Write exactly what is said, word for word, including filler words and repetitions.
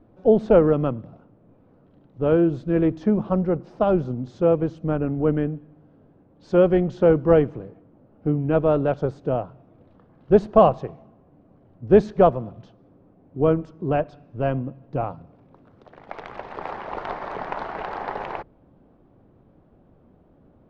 Also remember those nearly two hundred thousand servicemen and women serving so bravely who never let us down. This party, this government, won't let them down.